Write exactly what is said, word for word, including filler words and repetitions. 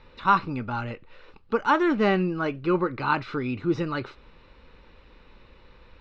talking about it. But other than, like, Gilbert Gottfried, who's in, like,